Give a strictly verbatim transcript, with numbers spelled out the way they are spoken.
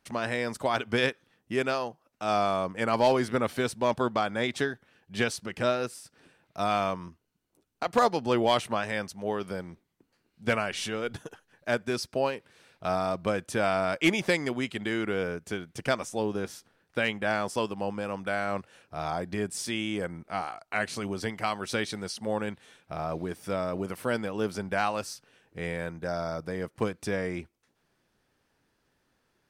my hands quite a bit, you know, um, and I've always been a fist bumper by nature just because um, I probably wash my hands more than than I should at this point. Uh, but uh, anything that we can do to to, to kind of slow this thing down, slow the momentum down. Uh, I did see, and uh, actually was in conversation this morning uh, with uh, with a friend that lives in Dallas, and uh, they have put a